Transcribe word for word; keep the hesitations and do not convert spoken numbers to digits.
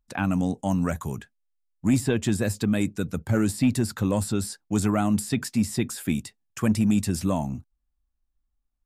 animal on record. Researchers estimate that the Perucetus colossus was around sixty-six feet, twenty meters long,